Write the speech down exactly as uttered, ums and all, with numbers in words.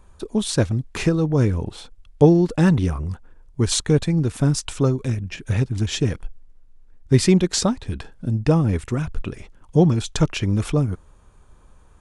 or seven killer whales, old and young, were skirting the fast-flow edge ahead of the ship. They seemed excited and dived rapidly, almost touching the floe.